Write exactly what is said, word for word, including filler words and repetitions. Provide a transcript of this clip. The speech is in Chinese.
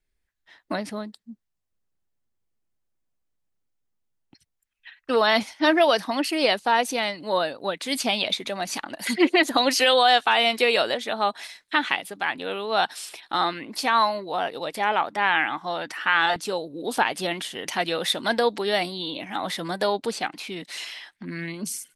没错。对，但是我同时也发现我，我之前也是这么想的。同时，我也发现，就有的时候看孩子吧，就如果，嗯，像我我家老大，然后他就无法坚持，他就什么都不愿意，然后什么都不想去，嗯。